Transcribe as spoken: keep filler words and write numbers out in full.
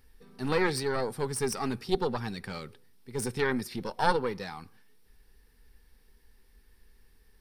And layer zero focuses on the people behind the code, because Ethereum is people all the way down.